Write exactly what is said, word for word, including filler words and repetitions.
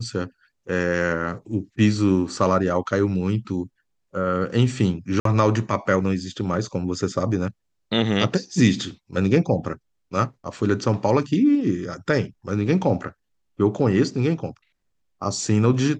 é, o piso salarial caiu muito, é, enfim, jornal de papel não existe mais, como você sabe, né? Uhum. Até existe, mas ninguém compra, né? A Folha de São Paulo aqui ah, tem, mas ninguém compra. Eu conheço, ninguém compra. Assina o digital.